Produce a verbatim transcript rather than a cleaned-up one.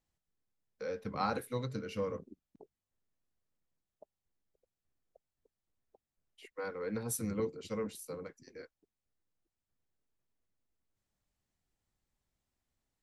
آه، تبقى عارف لغة الإشارة. اشمعنى؟ مع إني حاسس إن لغة الإشارة مش هستعملها كتير يعني.